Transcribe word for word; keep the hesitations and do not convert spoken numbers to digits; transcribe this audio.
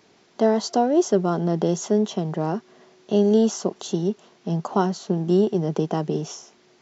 There Are stories about Nadasen Chandra Eng Lee Seok Chee and Kwa Soon Bee in The Database